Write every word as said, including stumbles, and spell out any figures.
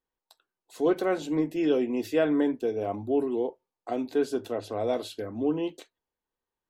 Fue transmitido inicialmente de Hamburgo antes de trasladarse a Múnich